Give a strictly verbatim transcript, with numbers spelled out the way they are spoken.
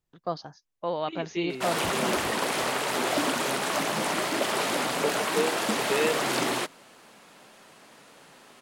cosas o a Sí, percibir sí. cosas. Cosas que suceden